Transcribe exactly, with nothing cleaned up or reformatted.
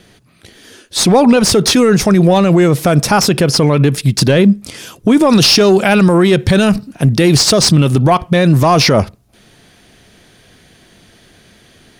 So welcome to episode two hundred twenty-one, and we have a fantastic episode lined up for you today. We have on the show Anna Maria Pena and Dave Sussman of the rock band Vajra.